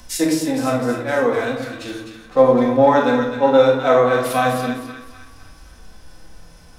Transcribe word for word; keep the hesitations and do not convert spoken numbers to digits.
sixteen hundred arrowheads, which is probably more than all the arrowhead finds in